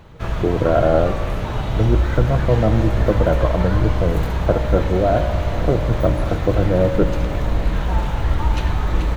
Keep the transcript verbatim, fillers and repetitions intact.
które nie przynoszą nam nic dobrego, one nie są per se złe, to jest tam przetworzenie etyki.